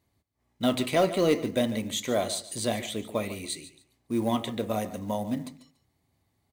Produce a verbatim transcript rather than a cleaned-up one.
Now to calculate the bending stress is actually quite easy. We want to divide the moment